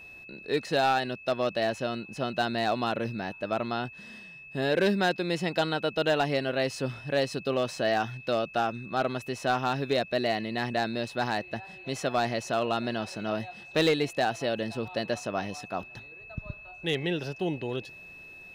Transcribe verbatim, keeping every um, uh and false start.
yksi ja ainut tavoite ja se on, se on tämä meidän oma ryhmä, että varmaan ryhmäytymisen kannalta todella hieno reissu, reissu tulossa ja tuota, varmasti saadaan hyviä pelejä, niin nähdään myös vähän, että missä vaiheessa ollaan menossa noin pelillisten asioiden suhteen tässä vaiheessa kautta. Niin, miltä se tuntuu nyt